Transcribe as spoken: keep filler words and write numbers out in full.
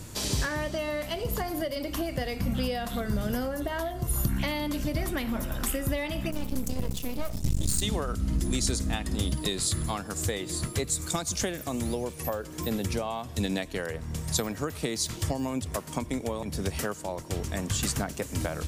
Are there any signs that indicate that it could be a hormonal imbalance? And if it is my hormones, is there anything I can do to treat it? You see where Lisa's acne is on her face. It's concentrated on the lower part in the jaw, in the neck area. So in her case, hormones are pumping oil into the hair follicle and she's not getting better.